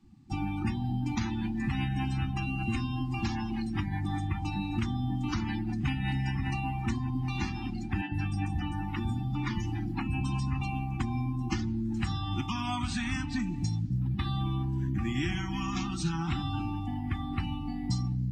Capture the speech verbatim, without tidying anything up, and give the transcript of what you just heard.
empty and the air was hot.